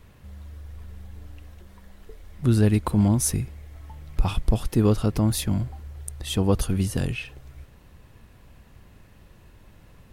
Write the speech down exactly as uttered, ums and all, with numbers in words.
Vous allez commencer par porter votre attention sur votre visage.